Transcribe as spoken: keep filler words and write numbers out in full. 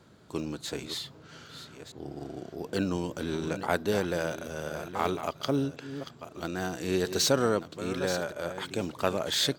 تكون متسيس، وأنه العدالة آه، على الأقل أنا يتسرب إلى أحكام القضاء الشك